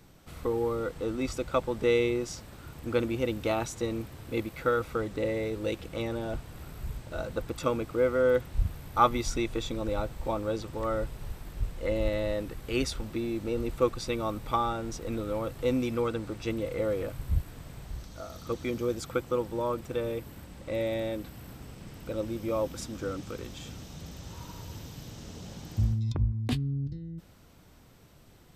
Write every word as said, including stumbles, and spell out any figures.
for at least a couple days. I'm going to be hitting Gaston, maybe Kerr for a day, Lake Anna, uh, the Potomac River, obviously fishing on the Occoquan Reservoir, and Ace will be mainly focusing on ponds in the, nor in the Northern Virginia area. Uh, hope you enjoyed this quick little vlog today, and I'm going to leave you all with some drone footage.